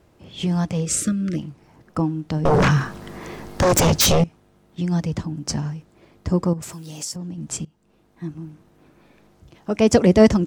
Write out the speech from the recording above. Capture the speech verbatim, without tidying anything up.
與我哋心靈共對話。多謝主與我哋同在，禱告奉耶穌名字，阿門。我繼續嚟到同